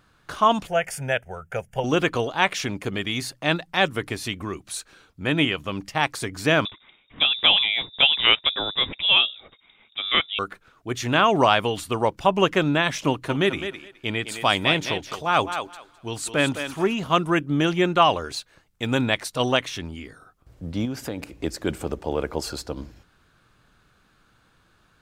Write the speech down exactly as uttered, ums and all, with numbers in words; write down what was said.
complex network of political action committees and advocacy groups, many of them tax-exempt, which now rivals the Republican National Committee in its financial clout, will spend three hundred million dollars in the next election year. Do you think it's good for the political system